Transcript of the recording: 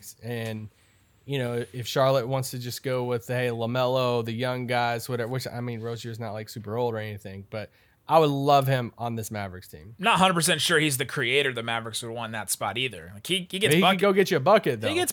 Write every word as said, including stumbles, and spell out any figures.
And, you know, if Charlotte wants to just go with, hey, LaMelo, the young guys, whatever, which, I mean, Rozier's not like super old or anything, but I would love him on this Mavericks team. Not one hundred percent sure he's the creator the Mavericks would want that spot either. Like he, he gets he bucket. He can go get you a bucket, though. He gets